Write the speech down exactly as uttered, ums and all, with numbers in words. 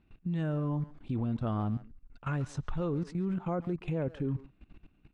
"No," he went on, "I suppose you'd hardly care to."